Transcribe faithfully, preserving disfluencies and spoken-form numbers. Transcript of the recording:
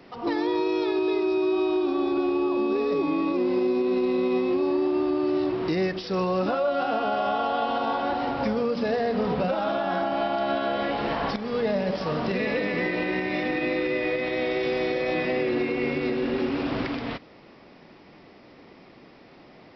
It's so hard to say goodbye to yesterday.